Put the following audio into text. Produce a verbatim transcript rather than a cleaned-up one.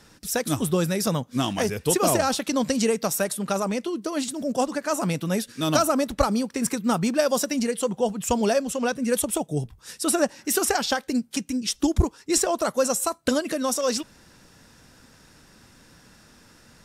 sexo com os dois, não é isso ou não? Não, mas é, é total. Se você acha que não tem direito a sexo no casamento, então a gente não concorda com o que é casamento, não é isso? Não, não. Casamento, pra mim, o que tem escrito na Bíblia é você tem direito sobre o corpo de sua mulher e sua mulher tem direito sobre o seu corpo. Se você, e se você achar que tem, que tem estupro, isso é outra coisa satânica de nossa legislação.